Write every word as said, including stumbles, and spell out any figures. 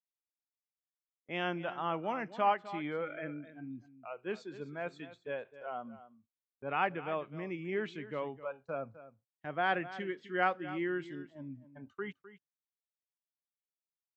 And I want to talk to you, and, and uh, this is a message that um, that I developed many years ago, but uh, have added to it throughout the years and, and, and preached